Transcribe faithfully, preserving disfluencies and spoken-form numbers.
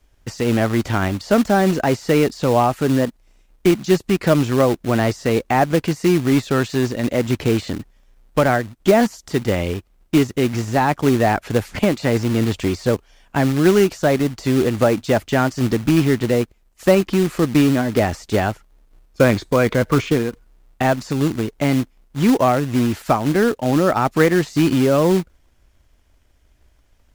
the same every time. Sometimes I say it so often that it just becomes rote when I say advocacy, resources, and education. But our guest today is exactly that for the franchising industry. So I'm really excited to invite Jeff Johnson to be here today. Thank you for being our guest, Jeff. Thanks, Blake. I appreciate it. Absolutely. And you are the founder, owner, operator, C E O,